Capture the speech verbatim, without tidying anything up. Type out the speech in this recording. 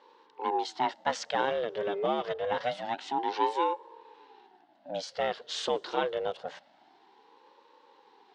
Le mystère pascal de la mort et de la résurrection de Jésus. Mystère central de notre foi.